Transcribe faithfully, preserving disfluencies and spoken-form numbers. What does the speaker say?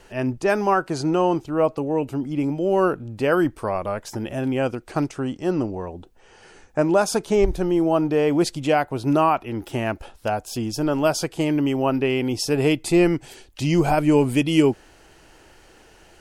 And Denmark is known throughout the world from eating more dairy products than any other country in the world. And Lessa came to me one day. Whiskey Jack was not in camp that season. And Lessa came to me one day and he said, "Hey, Tim, do you have your video?"